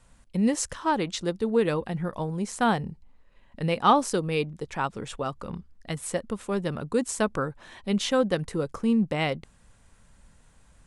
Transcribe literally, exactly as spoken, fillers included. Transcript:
In this cottage lived a widow and her only son, and they also made the travelers welcome, and set before them a good supper, and showed them to a clean bed.